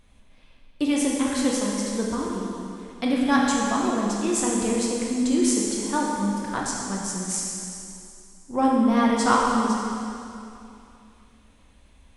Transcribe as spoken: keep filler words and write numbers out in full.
It is an exercise to the body, and if not too violent, is, I dare say, conducive to health and its consequences. Run mad as often as